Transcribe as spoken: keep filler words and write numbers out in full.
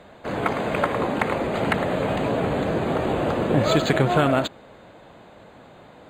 It's just to confirm that.